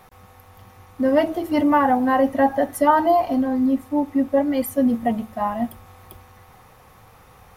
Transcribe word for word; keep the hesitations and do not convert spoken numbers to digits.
Dovette firmare una ritrattazione e non gli fu più permesso di predicare.